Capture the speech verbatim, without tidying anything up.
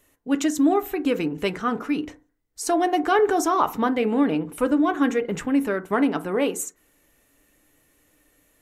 which is more forgiving than concrete. So when the gun goes off Monday morning for the one hundred twenty-third running of the race,